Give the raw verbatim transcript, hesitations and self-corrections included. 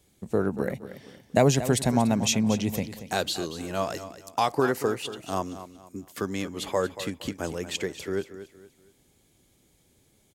vertebrae. That was your first time on that machine. What did you think? Absolutely. You know, awkward at first. Um, for me, it was hard to keep my legs straight through it.